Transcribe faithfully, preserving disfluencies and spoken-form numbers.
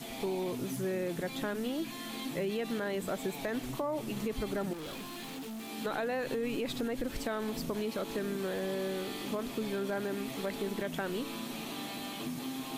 tu z graczami. Jedna jest asystentką i dwie programują. No ale jeszcze najpierw chciałam wspomnieć o tym wątku związanym właśnie z graczami.